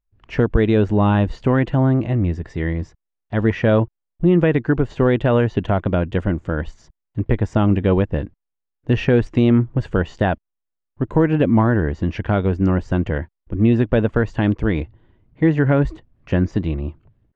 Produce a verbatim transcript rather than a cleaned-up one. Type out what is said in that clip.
Chirp Radio's live storytelling and music series. Every show, we invite a group of storytellers to talk about different firsts and pick a song to go with it. This show's theme was First Step, recorded at Martyrs in Chicago's North Center, with music by the First Time Three. Here's your host, Jen Sedini.